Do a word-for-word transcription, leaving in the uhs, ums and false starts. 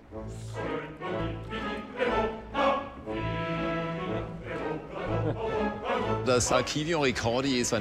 Das Alkivium Ricordi ist ein